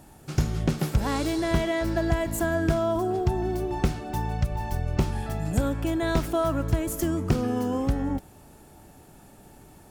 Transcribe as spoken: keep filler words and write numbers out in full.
Friday night and the lights are low, looking out for a place to go.